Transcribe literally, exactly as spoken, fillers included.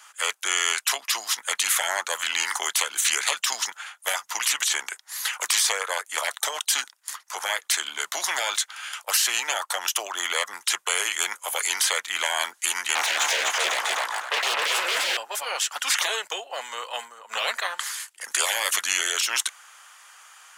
at øh, to tusind af de fanger, der ville indgå i tallet fire tusind fem hundrede, var politibetjente. Og de sad der i ret kort tid på vej til øh, Buchenwald, og senere kom en stor del af dem tilbage igen og var indsat i lejren inden hjemkomsten. Hvorfor har du skrevet en bog om, om, om Neuengamme? Jamen det har jeg, fordi jeg synes,